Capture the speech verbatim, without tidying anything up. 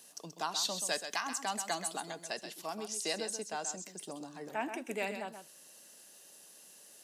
Und das schon seit ganz, ganz, ganz langer Zeit. Ich freue mich sehr, dass Sie da sind, Chris Lohner. Hallo. Danke für die Einladung.